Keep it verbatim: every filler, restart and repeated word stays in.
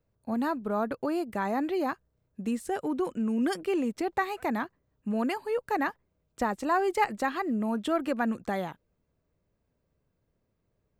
ᱚᱱᱟ ᱵᱨᱚᱰᱳᱭᱮ ᱜᱟᱭᱟᱱ ᱨᱮᱭᱟᱜ ᱫᱤᱥᱟᱹᱩᱫᱩᱜ ᱱᱩᱱᱟᱹᱜ ᱜᱮ ᱞᱤᱪᱟᱹᱲ ᱛᱟᱦᱮᱸ ᱠᱟᱱᱟ, ᱢᱚᱱᱮ ᱦᱩᱭᱩᱜ ᱠᱟᱱᱟ ᱪᱟᱪᱟᱞᱟᱣᱤᱡᱟᱜ ᱡᱟᱦᱟᱱ ᱱᱚᱡᱚᱨ ᱜᱮ ᱵᱟᱹᱱᱩᱜ ᱛᱟᱭᱟ ᱾